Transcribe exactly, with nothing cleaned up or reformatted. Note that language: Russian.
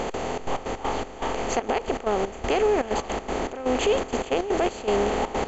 собаки плавают в первый раз проучить в течение бассейна